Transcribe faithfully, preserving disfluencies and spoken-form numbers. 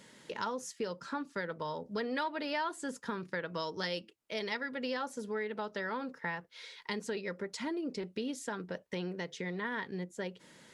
else feel comfortable when nobody else is comfortable, like, and everybody else is worried about their own crap. And so you're pretending to be something that you're not. And it's like,